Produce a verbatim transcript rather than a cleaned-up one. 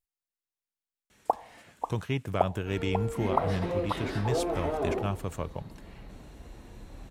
Konkret warnte Rebeen vor einem politischen Missbrauch der Strafverfolgung.